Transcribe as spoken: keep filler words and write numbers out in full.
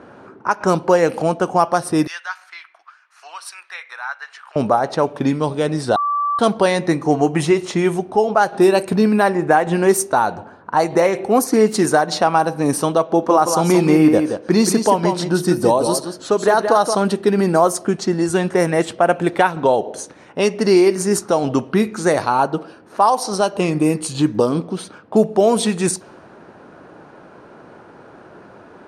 A campanha conta com a parceria da FICO, Força Integrada de Combate ao Crime Organizado. A campanha tem como objetivo combater a criminalidade no estado. A ideia é conscientizar e chamar a atenção da população, população mineira, mineira principalmente, principalmente dos, dos idosos, idosos, sobre a atuação de criminosos que utilizam a internet para aplicar golpes. Entre eles estão do Pix errado, falsos atendentes de bancos, cupons de desconto,